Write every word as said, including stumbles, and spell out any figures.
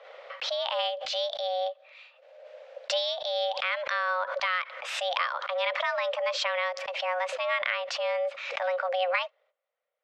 P A G E D E M O dot C O. I'm going to put a link in the show notes. If you're listening on iTunes, the link will be right